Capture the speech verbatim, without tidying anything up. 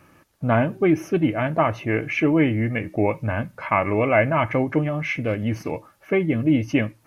南卫斯理安大学是位于美国南卡罗来纳州中央市的一所非营利性